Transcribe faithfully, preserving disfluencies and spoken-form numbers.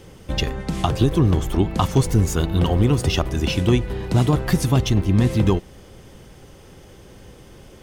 Atletul nostru a fost însă în o mie nouă sute șaptezeci și doi la doar câțiva centimetri de